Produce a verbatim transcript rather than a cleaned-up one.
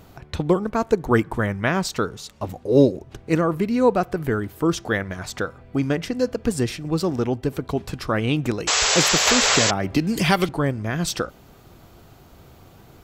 to learn about the great grandmasters of old. In our video about the very first grandmaster, we mentioned that the position was a little difficult to triangulate, as the first Jedi didn't have a grandmaster.